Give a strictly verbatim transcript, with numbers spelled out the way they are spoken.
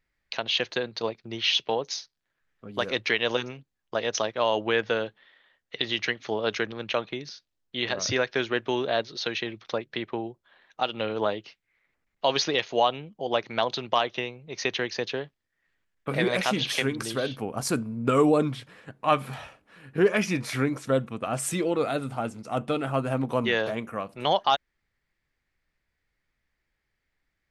kind of shifted into like niche sports, oh, yeah. like adrenaline. Like it's like, oh, we're the energy drink for adrenaline junkies. You right. see like those Red Bull ads associated with like people, I don't know, like obviously F one or like mountain biking, et cetera, et cetera. But and who actually drinks Red Bull? I said no one. I've who actually drinks Red Bull? I see all the advertisements. I don't know how they haven't gone yeah. bankrupt. Not I.